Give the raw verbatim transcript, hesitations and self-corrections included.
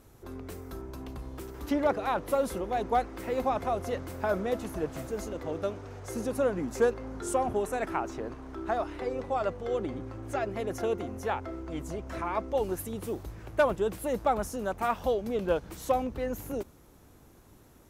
T-Roc R 专属的外观、黑化套件，还有 Matrix 的矩阵式的头灯、十九寸的铝圈、双活塞的卡钳，还有黑化的玻璃、湛黑的车顶架，以及卡泵的 C 柱。但我觉得最棒的是呢，它后面的双边四